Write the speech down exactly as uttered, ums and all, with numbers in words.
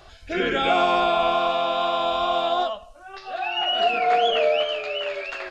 Hurra!